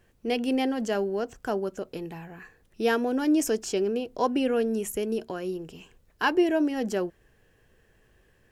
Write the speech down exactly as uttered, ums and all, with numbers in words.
Ne gineno jawuoth kawuotho e ndara. Yamo nonyiso chieng' ni obiro nyise ni oinge. Abiro miyo jawuoth